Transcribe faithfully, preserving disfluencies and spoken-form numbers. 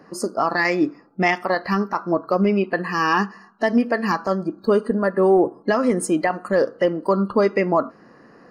รู้สึกอะไรแม้กระทั่งตักหมดก็ไม่มีปัญหาแต่มีปัญหาตอนหยิบถ้วยขึ้นมาดูแล้วเห็นสีดำเคลอะเต็มก้นถ้วยไปหมด